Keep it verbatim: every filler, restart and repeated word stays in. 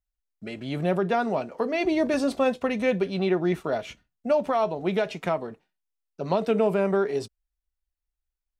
Maybe you've never done one, or maybe your business plan's pretty good, but you need a refresh. No problem, we got you covered. The month of November is